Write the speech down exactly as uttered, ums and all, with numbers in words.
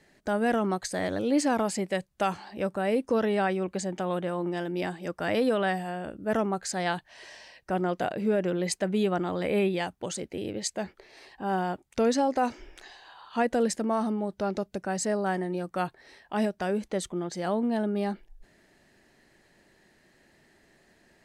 Tämä on veronmaksajalle lisärasitetta, joka ei korjaa julkisen talouden ongelmia, joka ei ole veronmaksaja kannalta hyödyllistä, viivan alle ei jää positiivista. Toisaalta haitallista maahanmuuttoa on totta kai sellainen, joka aiheuttaa yhteiskunnallisia ongelmia.